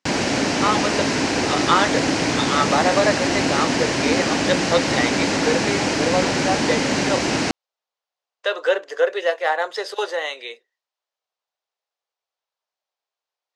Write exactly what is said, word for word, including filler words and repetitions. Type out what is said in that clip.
हाँ, मतलब आठ अ, बारह बारह घंटे काम करके हम जब थक जाएँगे तो घर पे घरवालों के साथ बैठेंगे कब? तब घर घर पे जाके आराम से सो जाएँगे।